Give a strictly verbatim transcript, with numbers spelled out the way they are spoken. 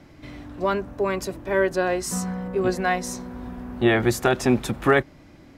One point of paradise. It was nice. Yeah, we're starting to practice.